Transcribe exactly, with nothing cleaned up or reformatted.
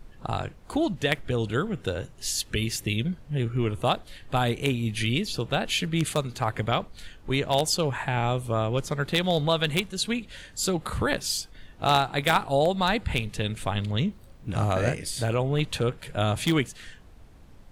Uh, cool deck builder with the space theme, who would have thought, by A E G, so that should be fun to talk about. We also have uh, what's on our table in Love and Hate this week. So Chris, uh, I got all my paint in finally. Nice. Uh, that, that only took uh, a few weeks.